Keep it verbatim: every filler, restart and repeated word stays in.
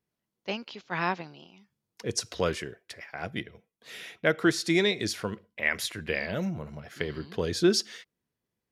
Thank you for having me. It's a pleasure to have you. Now, Christina is from Amsterdam, one of my favorite hmm places.